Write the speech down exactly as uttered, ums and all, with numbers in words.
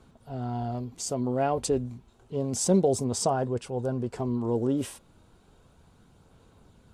uh, some routed in symbols on the side, which will then become relief